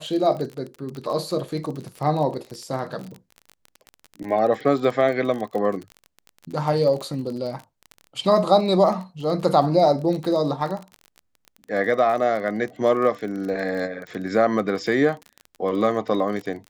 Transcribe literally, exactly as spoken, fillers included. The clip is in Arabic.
لا بت بت بتأثر فيك وبتفهمها وبتحسها كمان. ما عرفناش ده فعلا غير لما كبرنا. ده حقيقة أقسم بالله. مش ناوي تغني بقى عشان أنت تعمل لها ألبوم كده ولا حاجة؟ يا جدع انا غنيت مره في ال- في الاذاعه المدرسيه، والله ما طلعوني تاني.